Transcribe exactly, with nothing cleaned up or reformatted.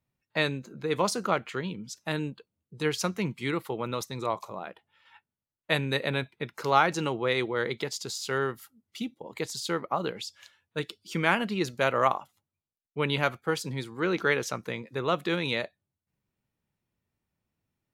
and they've also got dreams, and there's something beautiful when those things all collide, and the, and it, it collides in a way where it gets to serve people, it gets to serve others. Like, humanity is better off when you have a person who's really great at something, they love doing it,